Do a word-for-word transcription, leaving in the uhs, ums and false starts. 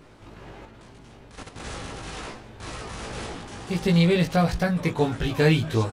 Este nivel está bastante complicadito.